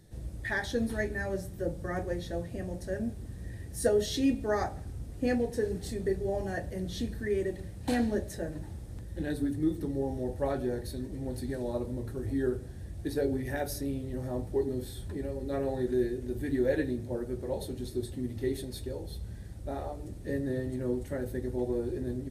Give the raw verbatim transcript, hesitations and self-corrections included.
passions right now is the Broadway show Hamilton. So she brought Hamilton to Big Walnut, and she created Hamletton. And as we've moved to more and more projects, and, and once again, a lot of them occur here, is that we have seen, you know, how important those, you know, not only the, the video editing part of it, but also just those communication skills. Um, and then, you know, trying to think of all the, and then